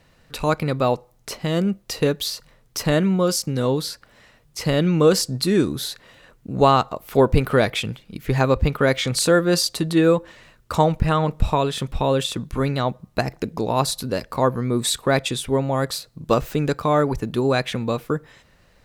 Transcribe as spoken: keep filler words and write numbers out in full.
talking about ten tips, ten must-knows, ten must-dos for paint correction. If you have a paint correction service to do, compound, polish, and polish to bring out back the gloss to that car, remove scratches, swirl marks, buffing the car with a dual action buffer.